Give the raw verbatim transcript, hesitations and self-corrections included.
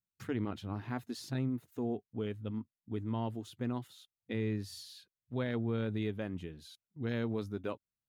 pretty much, and I have the same thought with the with Marvel spin-offs, is where were the Avengers? Where was the Doc?